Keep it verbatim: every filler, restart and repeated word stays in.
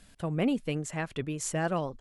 So many things have to be settled.